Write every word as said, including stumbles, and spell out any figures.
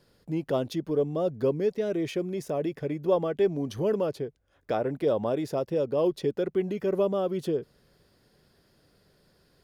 પત્ની કાંચીપુરમમાં ગમે ત્યાં રેશમની સાડી ખરીદવા માટે મૂંઝવણમાં છે, કારણ કે અમારી સાથે અગાઉ છેતરપિંડી કરવામાં આવી છે.